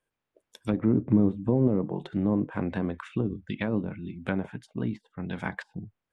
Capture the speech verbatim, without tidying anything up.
The group most vulnerable to non-pandemic flu, the elderly, benefits least from the vaccine.